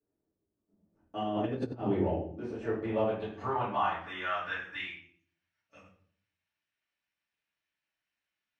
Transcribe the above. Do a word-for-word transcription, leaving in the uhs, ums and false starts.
Uh, and this is how we roll. This is your beloved Druin mind, the uh, the the